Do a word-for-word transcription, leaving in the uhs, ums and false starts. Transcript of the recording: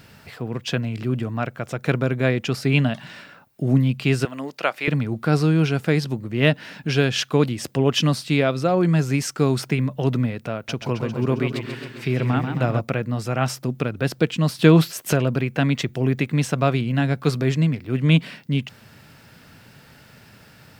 určený ľuďom Marka Zuckerberga je čosi iné. Úniky zvnútra firmy ukazujú, že Facebook vie, že škodí spoločnosti a v záujme ziskov s tým odmieta čokoľvek urobiť. Firma dáva prednosť rastu pred bezpečnosťou, s celebritami či politikmi sa baví inak ako s bežnými ľuďmi. Nič